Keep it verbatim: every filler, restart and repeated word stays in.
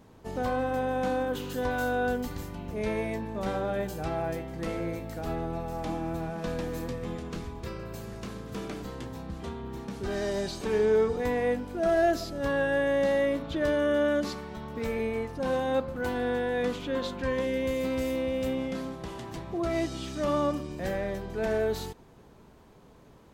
passion infinitely kind. Blessed through endless ages be the precious stream which from endless